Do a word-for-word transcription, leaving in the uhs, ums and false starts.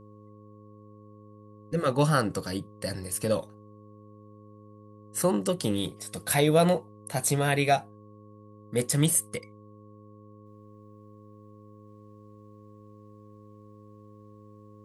で、まあご飯とか行ったんですけど、その時にちょっと会話の立ち回りがめっちゃミスって。